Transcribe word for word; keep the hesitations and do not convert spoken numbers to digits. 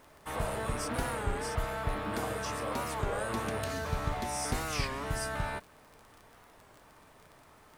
Follows news, and knowledge flows growing.